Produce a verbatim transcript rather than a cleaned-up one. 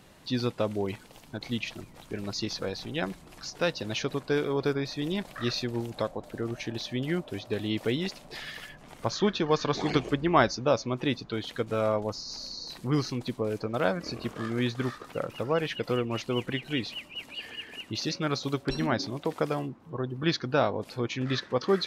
идти за тобой. Отлично. Теперь у нас есть своя свинья. Кстати, насчет вот, вот этой свиньи, если вы вот так вот приручили свинью, то есть дали ей поесть, по сути у вас рассудок поднимается. Да, смотрите, то есть когда у вас Уилсон, типа, это нравится, типа, у него есть друг, товарищ, который может его прикрыть. Естественно, рассудок поднимается, но только когда он вроде близко, да, вот очень близко подходите